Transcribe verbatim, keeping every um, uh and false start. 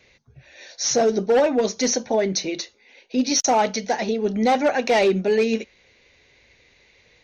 So the boy was disappointed. He decided that he would never again believe